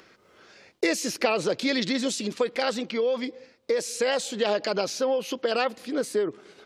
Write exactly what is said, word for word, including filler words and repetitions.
Esses casos aqui, eles dizem o seguinte, foi caso em que houve excesso de arrecadação ou superávit financeiro.